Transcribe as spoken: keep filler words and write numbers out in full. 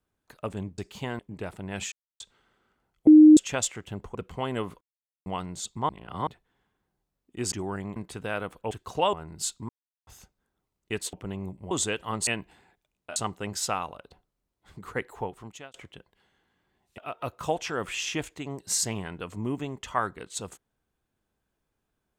of akin definitions. Chesterton put a point of one's mind is enduring to that of to close one's mouth. It's opening was it on and something solid. Great quote from Chesterton. A, a culture of shifting sand, of moving targets, of